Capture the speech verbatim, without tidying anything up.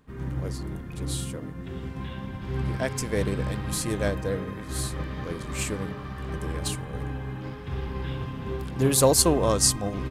Let's just show me. You activate it, and you see that there is a laser shooting at the asteroid. There's also a small